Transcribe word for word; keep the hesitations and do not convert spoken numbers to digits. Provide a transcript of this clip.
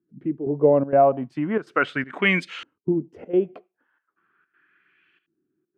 people who go on reality T V, especially the queens, who take